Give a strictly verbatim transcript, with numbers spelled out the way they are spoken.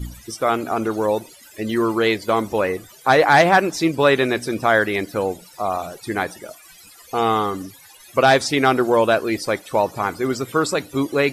He's gone Underworld, and you were raised on Blade. I, I hadn't seen Blade in its entirety until uh, two nights ago. Um, but I've seen Underworld at least like twelve times. It was the first like bootleg